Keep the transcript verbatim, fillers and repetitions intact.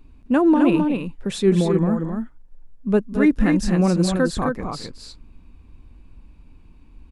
No money, no money, pursued, pursued Mortimer, Mortimer, but threepence in one of the skirt, skirt pockets. pockets.